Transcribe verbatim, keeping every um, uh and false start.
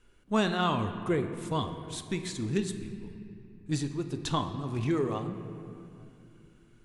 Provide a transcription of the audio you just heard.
When our great Father speaks to his people, is it with the tongue of a Huron?